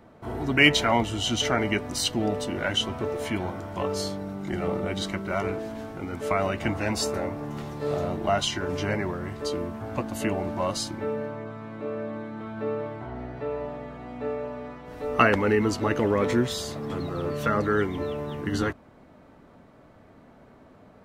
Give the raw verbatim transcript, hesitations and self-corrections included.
Well, the main challenge was just trying to get the school to actually put the fuel on the bus, you know, and I just kept at it, and then finally convinced them uh, last year in January to put the fuel on the bus. Hi, my name is Michael Rogers. I'm the founder and executive